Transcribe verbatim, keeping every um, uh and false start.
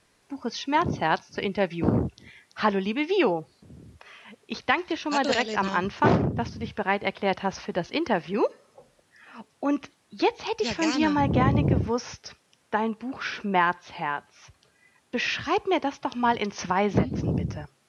Buches Schmerzherz zu interviewen. Hallo liebe Vio, ich danke dir schon mal Hallo, direkt Helena. Am Anfang, dass du dich bereit erklärt hast für das Interview. Und jetzt hätte ich ja, von gerne. dir mal gerne gewusst, dein Buch Schmerzherz. Beschreib mir das doch mal in zwei Sätzen, bitte.